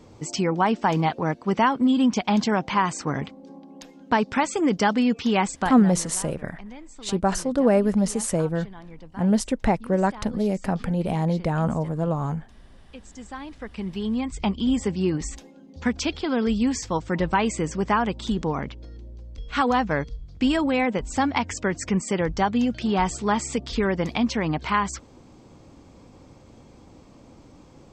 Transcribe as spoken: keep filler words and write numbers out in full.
to your Wi-Fi network without needing to enter a password. By pressing the W P S button. Come, Missus Saver. She bustled away with Missus Saver, and Mister Peck reluctantly accompanied Annie down over the lawn. It's designed for convenience and ease of use, particularly useful for devices without a keyboard. However, be aware that some experts consider W P S less secure than entering a password.